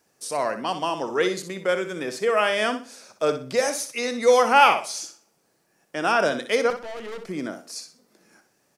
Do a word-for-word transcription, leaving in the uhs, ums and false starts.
Sorry, my mama raised me better than this. Here I am, a guest in your house, and I done ate up all your peanuts.